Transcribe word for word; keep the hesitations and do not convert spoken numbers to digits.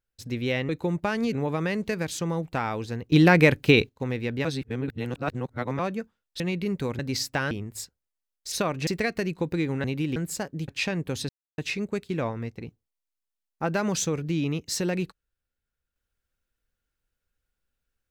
di Vienna i compagni nuovamente verso Mauthausen, il lager che, come vi abbiamo notato, se nei dintorni di Stanz. Sorge, si tratta di coprire una distanza di centosessantacinque chilometri. Adamo Sordini se la ricorda.